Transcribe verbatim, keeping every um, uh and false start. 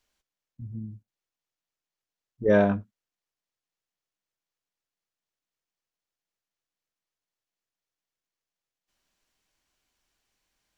Mhm. Yeah.